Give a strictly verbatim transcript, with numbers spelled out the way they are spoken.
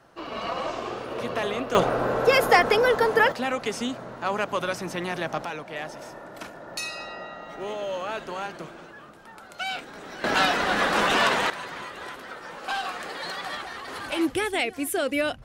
¡Qué talento! Ya está, ¿tengo el control? Claro que sí. Ahora podrás enseñarle a papá lo que haces. ¡Oh, alto, alto! En cada episodio